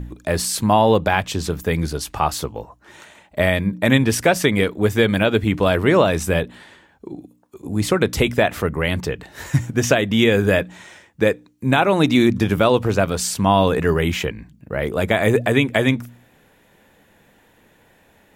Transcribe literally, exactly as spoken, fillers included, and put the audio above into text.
as small a batches of things as possible. And and in discussing it with them and other people, I realized that we sort of take that for granted. This idea that that not only do you, the developers have a small iteration, right? Like I, I think I think